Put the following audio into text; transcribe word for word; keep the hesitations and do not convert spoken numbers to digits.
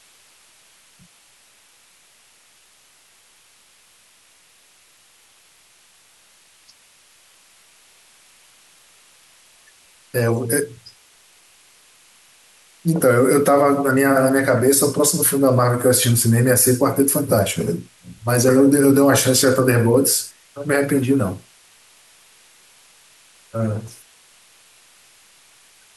É, eu- é, então, eu, eu tava na minha, na minha cabeça, o próximo filme da Marvel que eu assisti no cinema ia ser Quarteto Fantástico, né? Mas aí eu, dei- eu dei uma chance a Thunderbolts, não me arrependi, não. Ah,